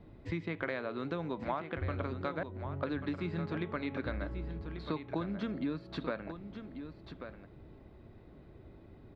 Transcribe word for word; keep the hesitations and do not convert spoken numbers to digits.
டிசீஸே கிடையாது. அது வந்து அவங்க மார்க்கெட் பண்றதுக்காக அது டிசீஸ்னு சொல்லி பண்ணிட்டு இருக்காங்க. ஸோ கொஞ்சம் யோசிச்சு பாருங்க, கொஞ்சம் யோசிச்சு பாருங்க.